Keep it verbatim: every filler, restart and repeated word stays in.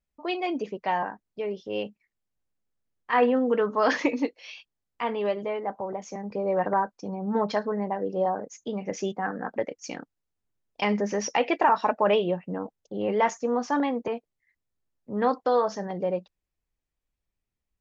Fui identificada. Yo dije, hay un grupo a nivel de la población que de verdad tiene muchas vulnerabilidades y necesitan una protección. Entonces hay que trabajar por ellos, ¿no? Y lastimosamente, no todos en el derecho